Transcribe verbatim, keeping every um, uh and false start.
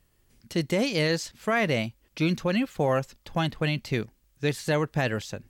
Today is Friday, June twenty-fourth, twenty twenty-two. This is Edward Patterson.